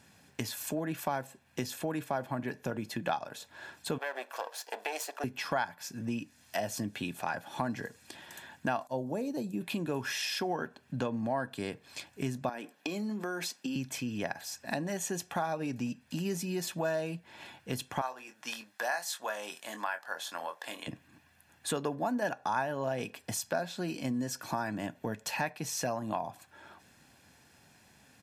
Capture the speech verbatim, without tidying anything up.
is forty-five is four thousand five hundred thirty-two dollars. So very close. It basically tracks the S and P five hundred. Now, a way that you can go short the market is by inverse E T Fs. And this is probably the easiest way. It's probably the best way in my personal opinion. So the one that I like, especially in this climate where tech is selling off,